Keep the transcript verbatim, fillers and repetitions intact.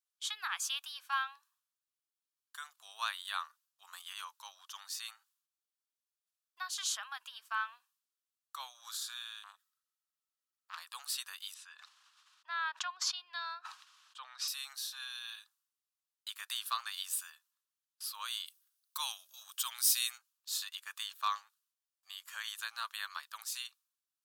是哪些地方？跟国外一样，我们也有购物中心。那是什么地方？购物是买东西的意思。那中心呢？中心是一个地方的意思，所以购物中心是一个地方，你可以在那边买东西。